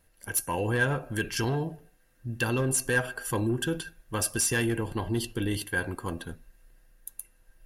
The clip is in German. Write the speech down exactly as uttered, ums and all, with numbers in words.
Als Bauherr wird Jean d'Alonsberg vermutet, was bisher jedoch noch nicht belegt werden konnte.